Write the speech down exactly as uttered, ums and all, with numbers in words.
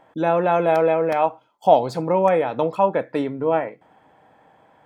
แล้วแล้วแล้วแล้วแล้วของชำร่วยอ่ะต้องเข้ากับธีมด้วย